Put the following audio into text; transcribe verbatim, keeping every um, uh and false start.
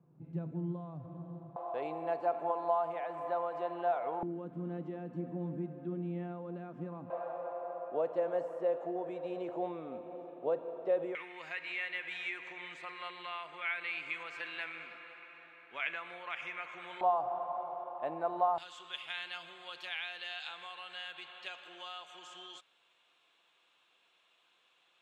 اتقوا الله، فإن تقوى الله عز وجل عروة نجاتكم في الدنيا والآخرة. وتمسكوا بدينكم واتبعوا هدي نبيكم صلى الله عليه وسلم. واعلموا رحمكم الله أن الله سبحانه وتعالى أمرنا بالتقوى خصوصا